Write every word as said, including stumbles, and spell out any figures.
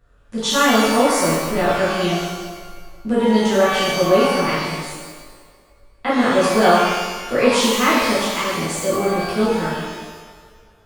The child also put out her hand, but in the direction away from Agnes. And that was well, for if she had touched Agnes, it would have killed her.